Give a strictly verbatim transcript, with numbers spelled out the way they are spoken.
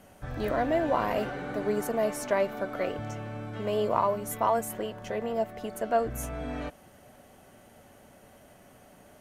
You are my why, the reason I strive for great. May you always fall asleep dreaming of pizza boats,